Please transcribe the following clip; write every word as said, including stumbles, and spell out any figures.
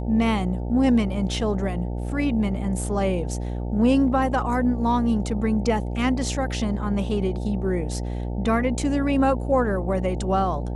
Men, women, and children, freedmen and slaves, winged by the ardent longing to bring death and destruction on the hated Hebrews, darted to the remote quarter where they dwelled.